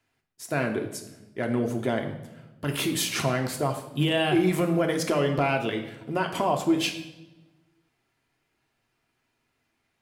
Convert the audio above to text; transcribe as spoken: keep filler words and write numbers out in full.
standards, he had an awful game. But he keeps trying stuff, yeah. even when it's going badly. And that pass, which